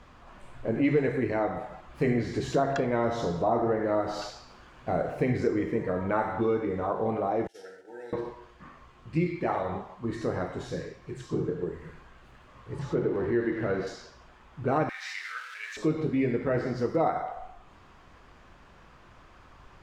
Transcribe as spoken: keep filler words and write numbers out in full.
And even if we have things distracting us or bothering us, uh, things that we think are not good in our own lives or in the world, deep down, we still have to say, it's good that we're here. It's good that we're here because God is here, and it's good to be in the presence of God.